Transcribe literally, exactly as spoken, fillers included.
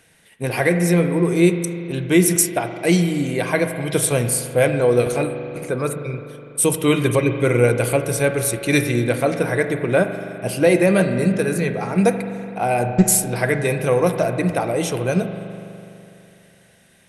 ان الحاجات دي زي ما بيقولوا ايه، البيزكس بتاعت اي حاجه في كمبيوتر ساينس، فاهم؟ لو دخلت مثلا سوفت وير ديفلوبر، دخلت سايبر سيكيورتي، دخلت الحاجات دي كلها، هتلاقي دايما ان انت لازم يبقى عندك بيزكس الحاجات دي. انت لو رحت قدمت على اي شغلانه